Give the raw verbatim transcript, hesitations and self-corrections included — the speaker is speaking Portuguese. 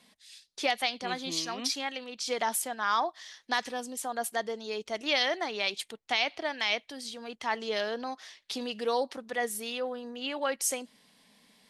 que até então a gente não Uhum. tinha limite geracional na transmissão da cidadania italiana, e aí, tipo, tetranetos de um italiano que migrou para o Brasil em mil e oitocentos